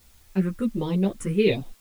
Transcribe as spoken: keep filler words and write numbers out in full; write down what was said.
I've a good mind not to hear.